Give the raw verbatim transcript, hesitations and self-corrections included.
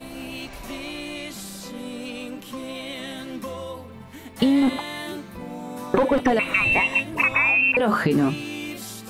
Y un poco está la hidrógeno.